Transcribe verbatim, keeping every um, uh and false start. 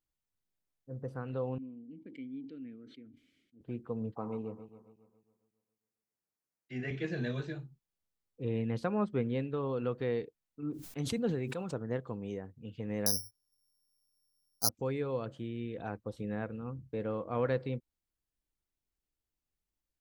empezando un, un pequeñito negocio aquí con mi familia. ¿Y de qué es el negocio? Eh, estamos vendiendo lo que en sí nos dedicamos a vender comida en general. Apoyo aquí a cocinar, ¿no? Pero ahora estoy